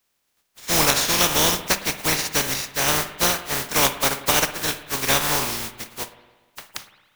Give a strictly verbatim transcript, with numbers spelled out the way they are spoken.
Fu la sola volta che questa distanza entrò a far parte del programma olimpico.